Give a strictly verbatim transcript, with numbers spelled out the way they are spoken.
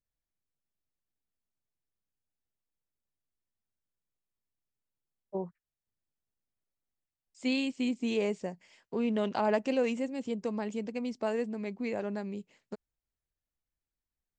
Uf. Sí, sí, sí, esa. Uy, no, ahora que lo dices me siento mal, siento que mis padres no me cuidaron a mí.